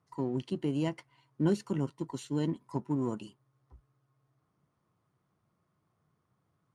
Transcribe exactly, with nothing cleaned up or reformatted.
Wikipediak noizko lortuko zuen kopuru hori.